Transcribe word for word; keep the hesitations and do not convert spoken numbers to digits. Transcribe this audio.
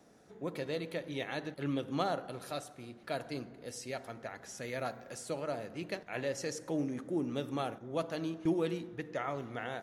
وكذلك إعادة المضمار الخاص بكارتينغ السياقة متاع السيارات الصغرى هذيك، على أساس كونه يكون مضمار وطني دولي بالتعاون مع